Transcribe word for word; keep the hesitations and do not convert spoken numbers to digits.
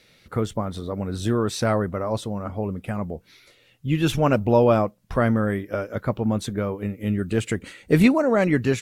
co-sponsors. I want to zero salary, but I also want to hold him accountable. You just won a blowout primary uh, a couple of months ago in, in your district. If you went around your district